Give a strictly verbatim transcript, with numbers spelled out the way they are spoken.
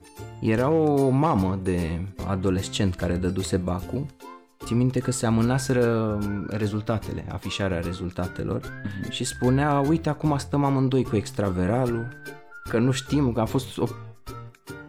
Era o mamă de adolescent care dăduse bacul. Țin minte că se amânaseră rezultatele, afișarea rezultatelor uh-huh. și spunea, uite, acum stăm amândoi cu extraveralul, că nu știm, că a fost o